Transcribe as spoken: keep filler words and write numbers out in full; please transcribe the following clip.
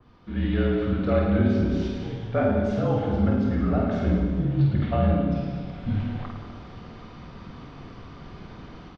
The, uh, for the diagnosis, that itself is meant to be relaxing to the client.